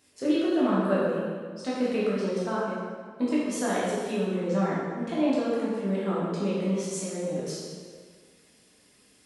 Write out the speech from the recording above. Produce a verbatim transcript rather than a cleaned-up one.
So he put them on quickly, stuck his papers in his pocket, and took besides a few under his arm, intending to look them through at home to make the necessary notes.